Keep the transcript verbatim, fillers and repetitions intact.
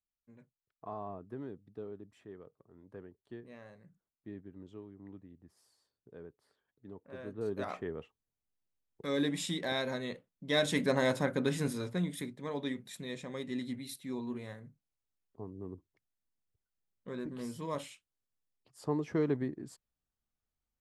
Aa, değil mi? Bir de öyle bir şey var. Hani demek ki Yani birbirimize uyumlu değiliz. Evet. Bir noktada da evet öyle bir ya, şey var. öyle bir şey eğer hani gerçekten hayat arkadaşınsa zaten yüksek ihtimal o da yurt dışında yaşamayı deli gibi istiyor olur yani. Anladım. Öyle bir Peki, mevzu var. sana şöyle bir